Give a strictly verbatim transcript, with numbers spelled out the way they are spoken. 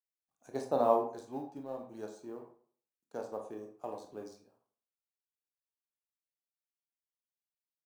Aquesta nau és l'última ampliació que es va fer a l'església.